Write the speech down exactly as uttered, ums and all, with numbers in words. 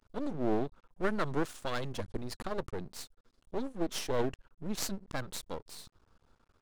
On the wall were a number of fine Japanese colour prints, all of which showed recent damp spots.